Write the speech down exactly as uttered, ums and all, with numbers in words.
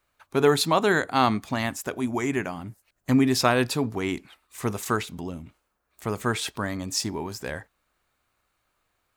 But there were some other um, plants that we waited on, and we decided to wait for the first bloom, for the first spring, and see what was there.